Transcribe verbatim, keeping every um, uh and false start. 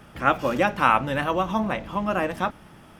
ครับขออนุญาตถามหน่อยนะครับว่าห้องไหนห้องอะไรนะครับ